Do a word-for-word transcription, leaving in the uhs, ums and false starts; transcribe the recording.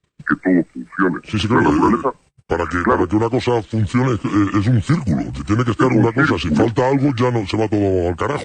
que todo funcione. Sí, sí, claro. La naturaleza... Para que, claro. para que una cosa funcione es, es un círculo, tiene que estar una cosa, si falta algo ya no se va todo al carajo.